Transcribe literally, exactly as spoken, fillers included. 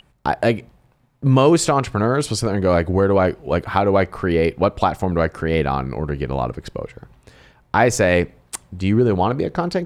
I, like most entrepreneurs will sit there and go like, where do I, like, how do I create, what platform do I create on in order to get a lot of exposure? I say, do you really want to be a content